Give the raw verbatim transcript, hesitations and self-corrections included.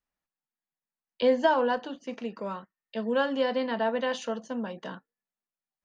Ez da olatu ziklikoa, eguraldiaren arabera sortzen baita.